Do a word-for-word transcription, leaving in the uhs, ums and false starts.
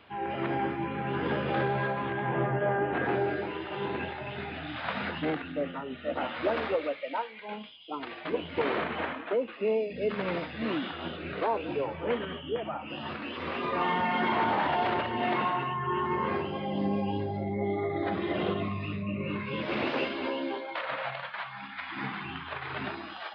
Este cancelación de Huetenango, San Felipe, T G N I, Radio Buenas Nuevas.